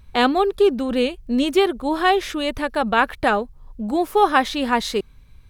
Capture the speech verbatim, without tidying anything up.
এমনকি দূরে নিজের গুহায় শুয়ে থাকা বাঘটাও গুঁফো হাসি হাসে।